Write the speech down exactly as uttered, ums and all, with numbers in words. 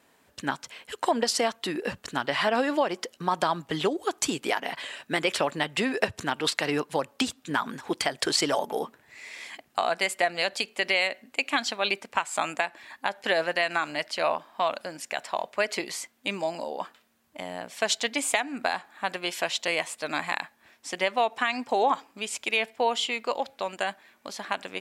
Hur kom det sig att du öppnade? Här har ju varit Madame Blå tidigare. Men det är klart, när du öppnar då ska det ju vara ditt namn, Hotell Tussilago. Ja, det stämmer. Jag tyckte det, det kanske var lite passande att pröva det namnet jag har önskat ha på ett hus i många år. Eh, första december hade vi första gästerna här. Så det var pang på. Vi skrev på tjugoåttonde och så hade vi